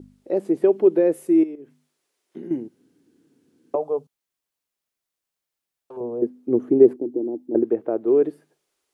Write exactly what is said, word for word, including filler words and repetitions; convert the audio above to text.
É assim, se eu pudesse algo no fim desse campeonato na Libertadores,